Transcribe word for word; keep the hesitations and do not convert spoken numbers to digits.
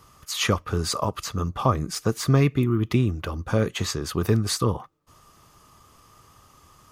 shoppers optimum points that may be redeemed on purchases within the store.